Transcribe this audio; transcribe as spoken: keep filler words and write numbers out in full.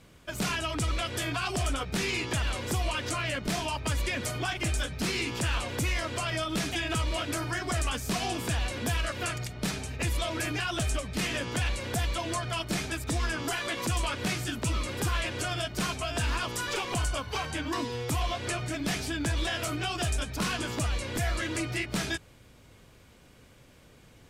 I don't know nothing, I wanna be down. So I try and pull off my skin like it's a decal. Hear violins and I'm wondering where my soul's at. Matter of fact, it's loaded, now let's go get it back. Back to work, I'll take this cord and wrap it till my face is blue. Tie it to the top of the house, jump off the fucking roof. Call up your connection and let them know that the time is right. Bury me deep in the